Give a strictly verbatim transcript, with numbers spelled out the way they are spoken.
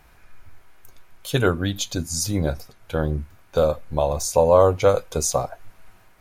Kidder reached its zenith during the Malayaja Desai.